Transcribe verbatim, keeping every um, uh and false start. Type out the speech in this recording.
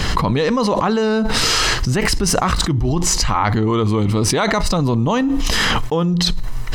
bekommen. Ja, immer so alle sechs bis acht Geburtstage oder so etwas. Ja, gab es dann so einen neuen und